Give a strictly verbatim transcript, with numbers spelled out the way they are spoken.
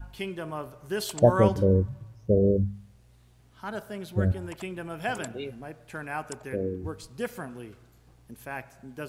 kingdom of this world. How do things work in the kingdom of heaven? It might turn out that it works differently. In fact, it doesn't